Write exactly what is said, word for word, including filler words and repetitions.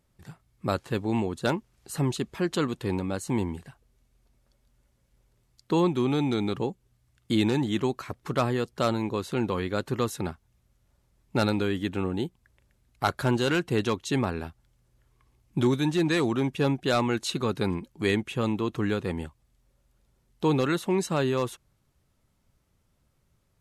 마태복음 오 장 삼십팔 절부터 있는 말씀입니다. 또 눈은 눈으로 이는 이로 갚으라 하였다는 것을 너희가 들었으나 나는 너희에게 이르노니 악한 자를 대적지 말라. 누구든지 내 오른편 뺨을 치거든 왼편도 돌려대며 또 너를 송사하여